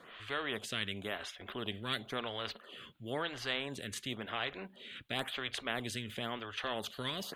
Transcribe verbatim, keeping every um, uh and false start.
very exciting guests, including rock journalist Warren Zanes and Stephen Hayden, Backstreet Magazine founder Charles Cross,